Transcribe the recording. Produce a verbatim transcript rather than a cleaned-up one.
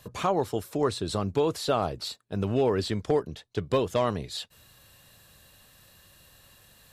Powerful forces on both sides, and the war is important to both armies.